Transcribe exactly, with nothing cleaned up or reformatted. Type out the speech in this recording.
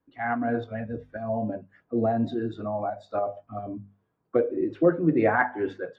cameras and the film and the lenses and all that stuff. Um, but it's working with the actors that's